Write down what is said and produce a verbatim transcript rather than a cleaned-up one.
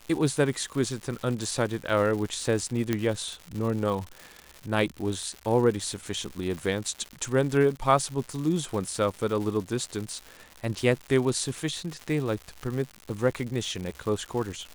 It was that exquisite and undecided hour which says neither yes nor no. Night was already sufficiently advanced to render it possible to lose oneself at a little distance, and yet there was sufficient daylight to permit of recognition at close quarters.